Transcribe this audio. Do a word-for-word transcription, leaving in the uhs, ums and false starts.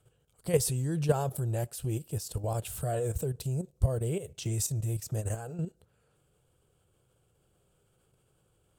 Okay, so your job for next week is to watch Friday the thirteenth, Part eight, Jason Takes Manhattan.